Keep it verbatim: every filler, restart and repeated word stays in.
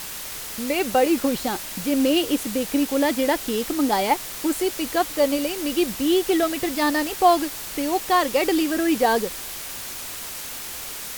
में बड़ी खुश आं जे में इस बेकरी कोला जेह्ड़ा केक मंगाया ऐ, उस्सी पिकअप करने लेई मिगी बीह् किलोमीटर जाना नेईं पौग ते ओह् घर गै डलीवर होई जाग।